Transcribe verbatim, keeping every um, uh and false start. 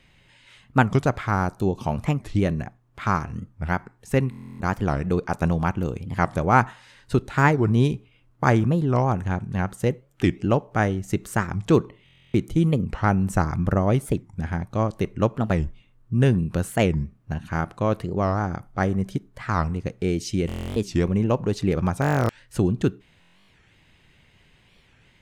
มันก็จะพาตัวของแท่งเทียนน่ะผ่านนะครับเส้นดาร์ทเทเลอร์โดยอัตโนมัติเลยนะครับแต่ว่าสุดท้ายวันนี้ไปไม่รอดครับนะครับเซ็ตติดลบไปสิบสามจุดปิดที่ หนึ่งพันสามร้อยสิบ นะฮะก็ติดลบลงไป หนึ่งเปอร์เซ็นต์ นะครับก็ถือว่าไปในทิศทางนี้กับเอเชียเอเชียวันนี้ลบโดยเฉลี่ยประมาณสัก ศูนย์จุด